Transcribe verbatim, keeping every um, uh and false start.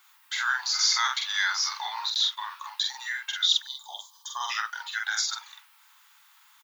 During the third year, the Ohms will continue to speak of Utwarship and Your Destiny.